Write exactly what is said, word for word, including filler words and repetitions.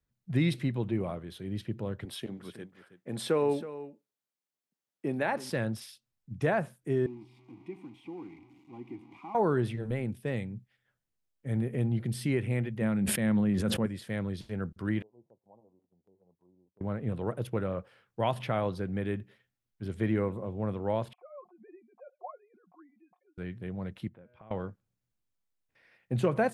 These people do, obviously. These people are consumed with it. And so, in that sense, death is a different story. Like if power is your main thing, and and you can see it handed down in families. That's why these families interbreed. They want, you know, that's what uh, Rothschilds admitted. There's a video of, of one of the Rothschilds admitting that that's why they interbreed. They they want to keep that power. And so if that's